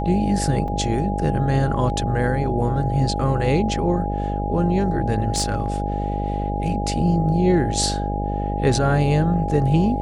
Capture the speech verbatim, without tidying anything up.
Do you think, Jude, that a man ought to marry a woman his own age or one younger than himself? Eighteen years as I am than he?